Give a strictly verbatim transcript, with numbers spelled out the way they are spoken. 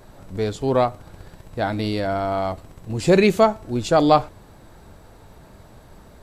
بصورة يعني مشرفة، وإن شاء الله